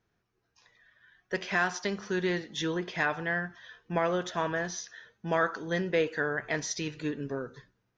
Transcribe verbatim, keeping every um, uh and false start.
The cast included Julie Kavner, Marlo Thomas, Mark Linn-Baker, and Steve Guttenberg.